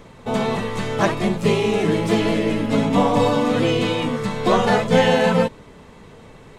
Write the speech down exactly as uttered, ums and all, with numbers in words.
I can feel it in the morning.